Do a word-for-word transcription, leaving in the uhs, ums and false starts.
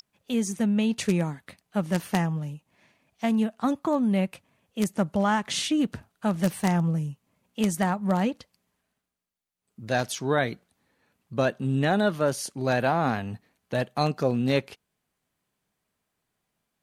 is the matriarch of the family, and your Uncle Nick is the black sheep of the family. Is that right? That's right. But none of us let on that Uncle Nick